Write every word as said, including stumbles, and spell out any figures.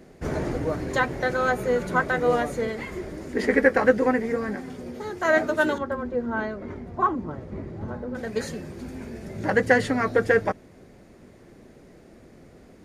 চার টাকাও আছে, ছ টাকাও আছে। সেক্ষেত্রে তাদের দোকানে ভিড় হয় না? তাদের দোকানে মোটামুটি হয়, কম হয়, আমার দোকানে বেশি। তাদের চায়ের সঙ্গে আপনার চায়ের